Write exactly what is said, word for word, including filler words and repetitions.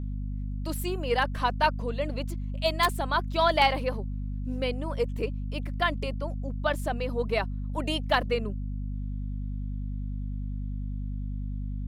ਤੁਸੀਂ ਮੇਰਾ ਖਾਤਾ ਖੋਲ੍ਹਣ ਵਿੱਚ ਇੰਨਾ ਸਮਾਂ ਕਿਉਂ ਲੈ ਰਹੇ ਹੋ? ਮੈਨੂੰ ਇੱਥੇ ਇੱਕ ਘੰਟੇ ਤੋਂ ਉੱਪਰ ਸਮੇਂ ਹੋ ਗਿਆ ਉਡੀਕ ਕਰਦੇ ਨੂੰ।